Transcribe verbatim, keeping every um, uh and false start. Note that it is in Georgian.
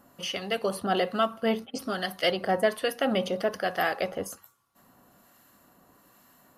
შემდეგ ოსმალებმა ბერთის მონასტერი გაძარცვეს და მეჩეთად გადააკეთეს.